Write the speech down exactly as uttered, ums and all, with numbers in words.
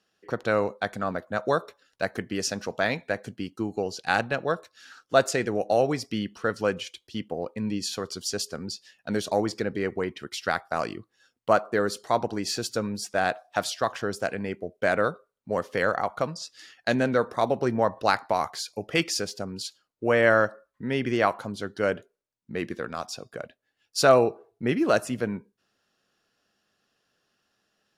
crypto economic network. That could be a central bank. That could be Google's ad network. Let's say there will always be privileged people in these sorts of systems, and there's always going to be a way to extract value. But there is probably systems that have structures that enable better, more fair outcomes. And then there are probably more black box, opaque systems where maybe the outcomes are good, maybe they're not so good. So maybe let's even